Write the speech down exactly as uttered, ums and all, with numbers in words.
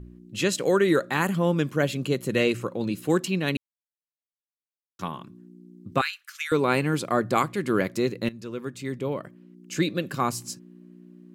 Just order your at-home impression kit today for only fourteen ninety-nine dollars. Byte clear liners are doctor-directed and delivered to your door. Treatment costs